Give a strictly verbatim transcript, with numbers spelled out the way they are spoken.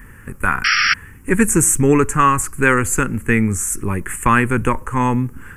like that. If it's a smaller task, there are certain things like Fiverr dot com